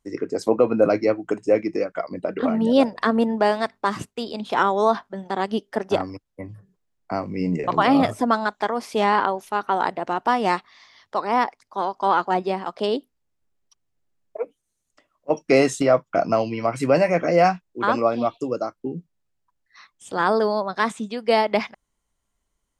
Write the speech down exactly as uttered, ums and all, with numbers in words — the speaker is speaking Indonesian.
kerja. Semoga bentar lagi aku kerja gitu ya Kak, minta doanya. Amin, Kak. Amin banget, pasti insya Allah bentar lagi kerja. Amin, amin ya. Pokoknya Allah. Semangat terus ya Aufa, kalau ada apa-apa ya, pokoknya call call aku aja, oke? Okay? Oke, siap Kak Naomi. Makasih banyak ya Kak ya, udah okay. ngeluangin waktu buat aku. Selalu, makasih juga dah.